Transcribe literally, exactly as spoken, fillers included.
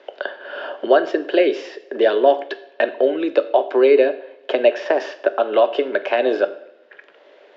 Once in place, they are locked and only the operator can access the unlocking mechanism.